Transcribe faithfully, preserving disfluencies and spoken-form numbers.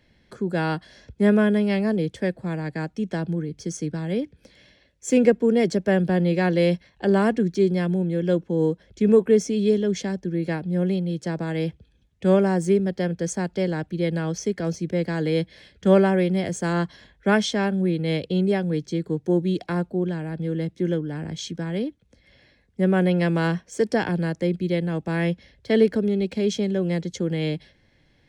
ခုကမြန်မာနိုင်ငံကနေထွက်ခွာတာကတိတာမှုတွေဖြစ်စေပါတယ်စင်ကာပူနဲ့ဂျပန်ဘဏ်တွေကလည်းအလားတူကြေညာမှုမျိုးလုပ်ဖို့ဒီမိုကရေစီရေးလှုပ်ရှားသူတွေကမျှော်လင့်နေကြပါတယ်ဒေါ်လာဈေးမတန်တဆတက်လာပြီးတဲ့နောက်စစ်ကောင်စီဘက်ကလည်းဒေါ်လာတွေနဲ့အစားရုရှားငွေနဲ့အိန္ဒိယငွေကြေးကိုပိုပြီးအားကိုးလာတာမျိုးလည်းပြုလုပ်လာတာရှိပါတယ်မြန်မာနိုင်ငံမှာစစ်တပ်အာဏာသိမ်းပြီးတဲ့နောက်ပိုင်း telecommunication လုပ်ငန်းတချို့နဲ့